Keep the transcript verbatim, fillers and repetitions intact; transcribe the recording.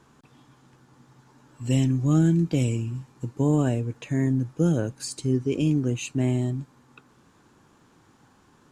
Then one day the boy returned the books to the Englishman.